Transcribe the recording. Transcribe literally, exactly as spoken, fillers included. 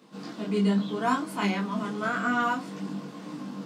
Lebih dan kurang saya mohon maaf.